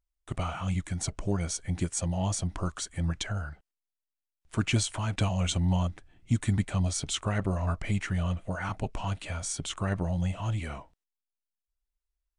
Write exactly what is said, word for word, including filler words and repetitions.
about how you can support us and get some awesome perks in return. For just five dollars a month, you can become a subscriber on our Patreon or Apple Podcasts subscriber-only audio.